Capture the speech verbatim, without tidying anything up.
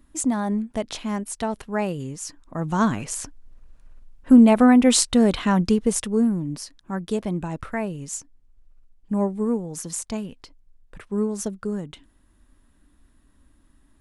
is none that chance doth raise, or vice, who never understood how deepest wounds are given by praise, nor rules of state, but rules of good.